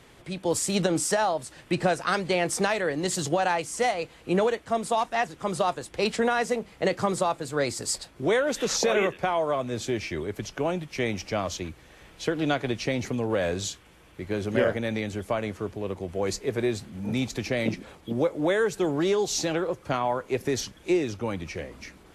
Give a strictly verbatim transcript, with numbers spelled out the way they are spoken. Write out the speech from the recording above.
People see themselves because I'm Dan Snyder and this is what I say. You know what it comes off as? It comes off as patronizing and it comes off as racist. Where is the center of power on this issue? If it's going to change, Chauncey, certainly not going to change from the res, because American yeah. Indians are fighting for a political voice. If it is needs to change, wh where's the real center of power if this is going to change?